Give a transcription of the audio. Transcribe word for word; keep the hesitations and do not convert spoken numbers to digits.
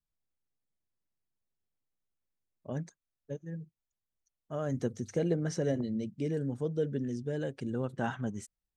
اه انت بتتكلم اه انت بتتكلم مثلا ان الجيل المفضل بالنسبة لك اللي هو بتاع احمد السقا.